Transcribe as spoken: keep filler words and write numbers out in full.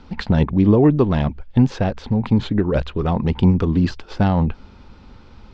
Next night we lowered the lamp and sat smoking cigarettes without making the least sound.